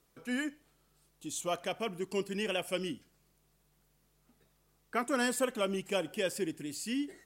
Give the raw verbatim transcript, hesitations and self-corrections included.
Tu, tu sois capable de contenir la famille. Quand on a un cercle amical qui est assez rétréci,